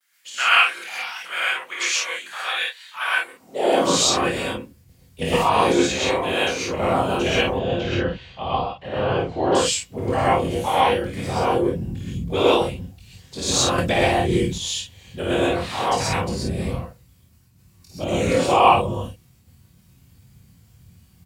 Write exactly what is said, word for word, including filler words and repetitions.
I wish I could. Yes, I am. If I was a general manager, but I'm not a general manager, uh, and I, of course, would probably get fired because I wouldn't be willing to sign bad dudes, no matter how talented they are. But there's a lot of money.